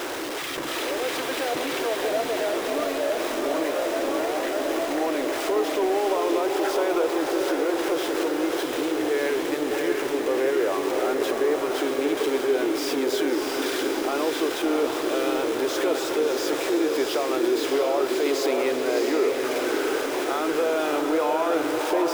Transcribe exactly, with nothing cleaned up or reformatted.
Morning. First of all, I would like to say that it is a great pleasure for me to be here in beautiful Bavaria and to be able to meet with the C S U and also to uh, discuss the security challenges we are facing in uh, Europe. And uh, we are facing